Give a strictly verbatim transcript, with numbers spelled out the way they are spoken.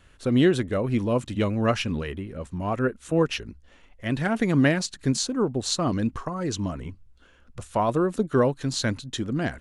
Some years ago, he loved a young Russian lady of moderate fortune, and having amassed a considerable sum in prize money, the father of the girl consented to the match.